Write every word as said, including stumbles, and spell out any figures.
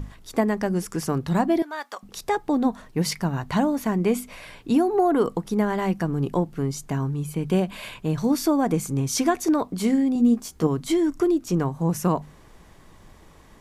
北中城村トラベルマート北ポの吉川太郎さんです。イオンモール沖縄ライカムにオープンしたお店で、えー、放送はですねしがつのじゅうににちとじゅうくにちの放送。